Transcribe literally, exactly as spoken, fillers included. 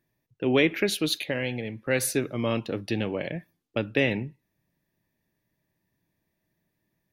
The waitress was carrying an impressive amount of dinnerware, but then...